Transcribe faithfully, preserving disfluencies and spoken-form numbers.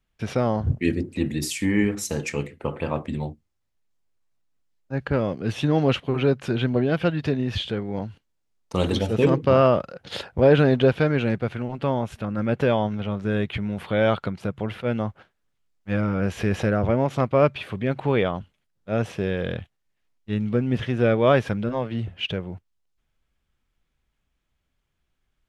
C'est ça, hein. Tu évites les blessures, ça, tu récupères plus rapidement. D'accord. Mais sinon, moi, je projette, j'aimerais bien faire du tennis, je t'avoue, hein. T'en as Je trouve déjà ça fait ou pas? sympa. Ouais, j'en ai déjà fait, mais j'en ai pas fait longtemps, hein. C'était un amateur, hein. J'en faisais avec mon frère, comme ça pour le fun, hein. Mais euh, c'est, ça a l'air vraiment sympa, puis il faut bien courir, hein. Là, c'est, il y a une bonne maîtrise à avoir et ça me donne envie, je t'avoue.